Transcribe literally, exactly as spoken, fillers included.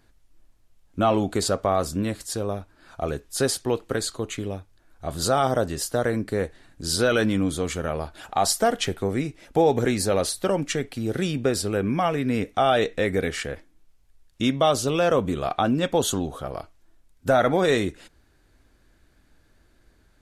Na lúke sa pásť nechcela, ale cez plot preskočila a v záhrade starenke zeleninu zožrala. A starčekovi poobhrízala stromčeky, rýbezle, maliny aj egreše. Iba zle robila a neposlúchala. Darmo jej